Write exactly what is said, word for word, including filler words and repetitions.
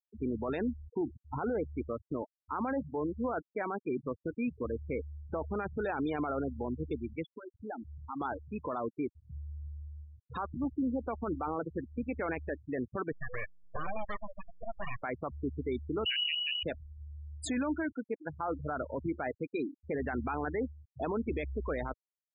তিনি বলেন, খুব ভালো একটি প্রশ্ন। আমার এক বন্ধু আজকে আমাকে এই প্রশ্নটিই করেছে। তখন আসলে আমি আমার অনেক বন্ধুকে জিজ্ঞেস করেছিলাম আমার কি করা উচিত। হাসবু সিংহ তখন বাংলাদেশের ক্রিকেটে অনেকটা ছিলেন সর্বশেষে, প্রায় সব কিছুতেই ছিল। শ্রীলঙ্কার ক্রিকেটের হাল ধরার অভিপ্রায় থেকেই ছেড়ে যান বাংলাদেশ, এমনটি ব্যক্ত করে